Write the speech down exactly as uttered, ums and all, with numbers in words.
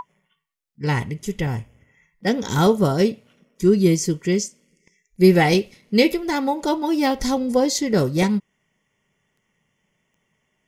là Đức Chúa Trời, Đấng ở với Chúa Giêsu Christ. Vì vậy, nếu chúng ta muốn có mối giao thông với sứ đồ Giăng,